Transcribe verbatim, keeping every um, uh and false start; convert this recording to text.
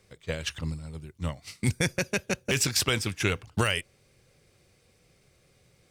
cash coming out of there. No. It's an expensive trip. Right.